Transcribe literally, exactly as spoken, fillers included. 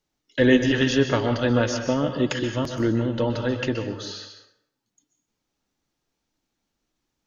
Elle est dirigée par André Massepain, écrivain sous le nom d'André Kédros.